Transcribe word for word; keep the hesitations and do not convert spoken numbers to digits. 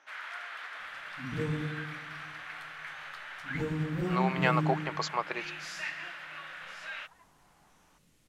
Ну, у меня на кухне посмотреть.